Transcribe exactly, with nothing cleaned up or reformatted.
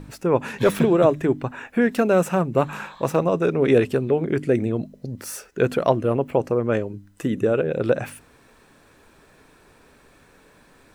Det var. Jag förlorar alltihopa. Hur kan det ens hända? Och sen hade nog Erik en lång utläggning om odds. Jag tror aldrig han har pratat med mig om tidigare eller efter.